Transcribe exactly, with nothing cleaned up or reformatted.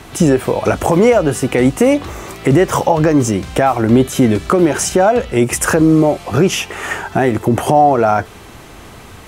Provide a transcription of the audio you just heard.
petits efforts. La première de ces qualités est d'être organisé, car le métier de commercial est extrêmement riche. Hein, il comprend la